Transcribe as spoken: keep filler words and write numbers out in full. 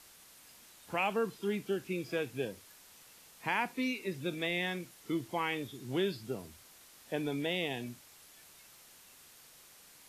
Proverbs three thirteen says this, happy is the man who finds wisdom and the man